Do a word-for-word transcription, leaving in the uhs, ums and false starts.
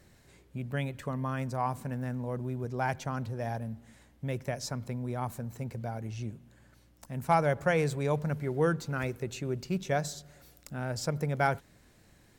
You'd bring it to our minds often, and then, Lord, we would latch onto that and make that something we often think about as you. And Father, I pray as we open up your word tonight that you would teach us uh, something about